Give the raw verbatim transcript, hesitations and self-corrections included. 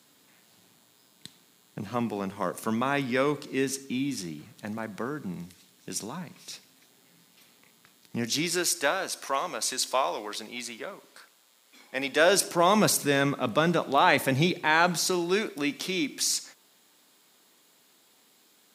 and humble in heart. For my yoke is easy and my burden is light. You know, Jesus does promise his followers an easy yoke. And he does promise them abundant life. And he absolutely keeps